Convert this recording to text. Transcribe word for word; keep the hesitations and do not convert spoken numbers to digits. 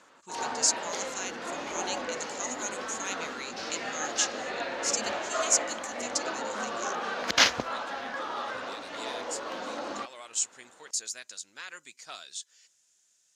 who's been disqualified from running in the Colorado primary in March. Stephen, he hasn't been convicted of anything yet. The Colorado Supreme Court says that doesn't matter because